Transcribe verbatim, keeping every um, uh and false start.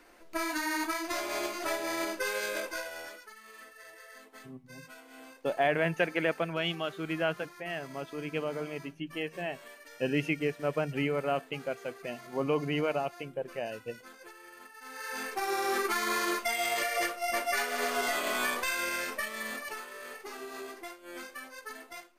तो एडवेंचर के लिए अपन वहीं मसूरी जा सकते हैं। मसूरी के बगल में ऋषिकेश है, ऋषिकेश में अपन रिवर राफ्टिंग कर सकते हैं। वो लोग रिवर राफ्टिंग करके आए थे।